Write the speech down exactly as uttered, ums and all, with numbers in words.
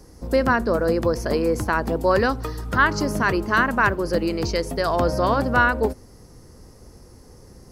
و دارای وسعت صدر بالا هرچه سریعتر برگزاری نشست آزاد و گفت